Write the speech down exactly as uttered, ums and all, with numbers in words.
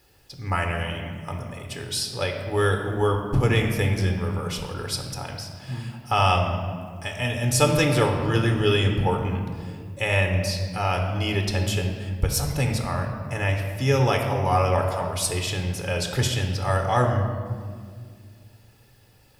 minoring on the majors. Like we're we're putting things in reverse order sometimes, mm-hmm. um, and and some things are really really important and uh, need attention, but some things aren't. And I feel like a lot of our conversations as Christians are are